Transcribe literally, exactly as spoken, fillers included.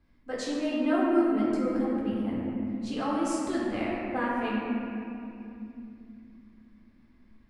But she made no movement to accompany him. She only stood there, laughing.